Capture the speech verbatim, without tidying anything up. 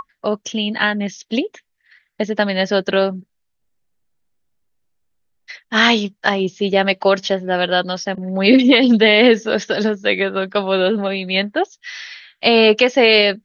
o Clean and Split. Ese también es otro. Ay, ay, sí, ya me corchas, la verdad no sé muy bien de eso, solo sé que son como dos movimientos eh, que se